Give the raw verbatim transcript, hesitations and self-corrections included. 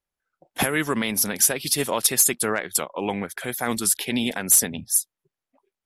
Perry remains an executive artistic director along with co-founders Kinney and Sinise.